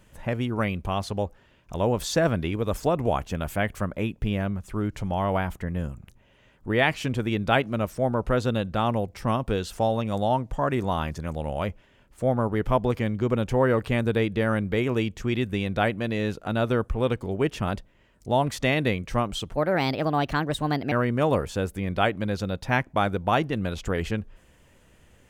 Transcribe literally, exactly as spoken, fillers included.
heavy rain possible, a low of seventy with a flood watch in effect from eight p.m. through tomorrow afternoon. Reaction to the indictment of former President Donald Trump is falling along party lines in Illinois. Former Republican gubernatorial candidate Darren Bailey tweeted the indictment is another political witch hunt. Long-standing Trump supporter and Illinois Congresswoman Mary Miller says the indictment is an attack by the Biden administration